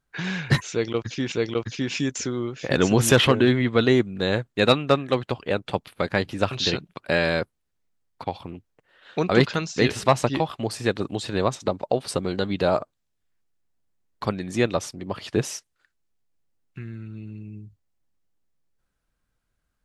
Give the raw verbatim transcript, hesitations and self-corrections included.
Das wäre, glaube ich, viel, wäre, glaube ich, viel, viel zu, Ja, viel du zu musst ja schon äh, irgendwie überleben, ne? Ja, dann, dann glaube ich doch eher ein Topf, weil kann ich die Sachen direkt anstatt. äh, kochen. Und Aber wenn du ich, kannst wenn ich dir das Wasser die, koche, muss ich ja, muss ich ja den Wasserdampf aufsammeln, dann wieder kondensieren lassen. Wie mache ich das? mh,